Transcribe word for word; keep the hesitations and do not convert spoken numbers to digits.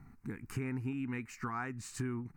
Can he make strides to